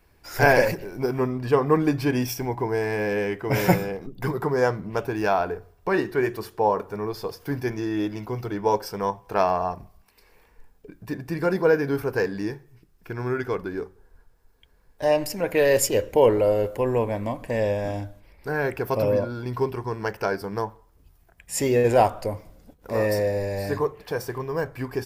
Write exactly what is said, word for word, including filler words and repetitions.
Eh, Ok. non, diciamo, non leggerissimo come, come- come- come materiale. Poi tu hai detto sport, non lo so, tu intendi l'incontro di box, no? Tra... Ti, ti ricordi qual è dei due fratelli? Che non me lo ricordo io. Eh, mi sembra che sì, è Paul, eh, Paul Logan, no? Che... Eh, che ha fatto eh, l'incontro con Mike Tyson, no? sì, esatto. Allora, se- Eh, seco- cioè, secondo me più che